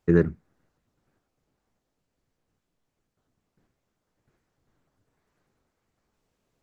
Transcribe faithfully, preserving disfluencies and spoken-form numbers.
ederim.